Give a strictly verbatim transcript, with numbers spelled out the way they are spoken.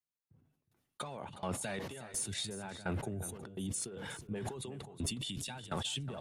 高尔号在第二次世界大战共获得一次美国总统集体嘉奖勋表